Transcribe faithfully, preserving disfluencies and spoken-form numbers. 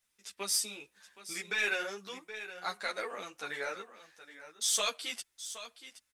tipo assim, liberando a cada run, tá ligado? Só que, só que